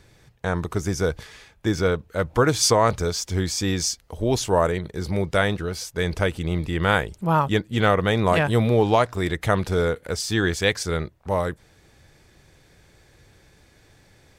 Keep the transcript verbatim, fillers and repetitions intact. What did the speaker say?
Um, because there's a there's a, a British scientist who says horse riding is more dangerous than taking M D M A. Wow. You, you know what I mean? Like, yeah. You're more likely to come to a serious accident by